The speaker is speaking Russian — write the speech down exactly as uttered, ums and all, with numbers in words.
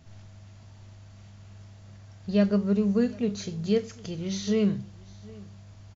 я говорю выключить детский режим